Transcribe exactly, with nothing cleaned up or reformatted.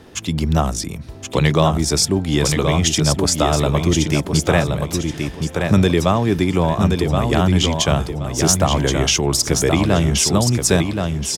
gimnaziji. Po njegovi zaslugi je slovenščina postala maturitetni predmet. Nadaljeval je delo Antona Janežiča, sestavljal je šolska berila in slovnice,